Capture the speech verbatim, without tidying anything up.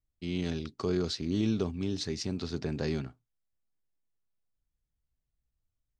Y el Código Civil dos mil seiscientos setenta y uno.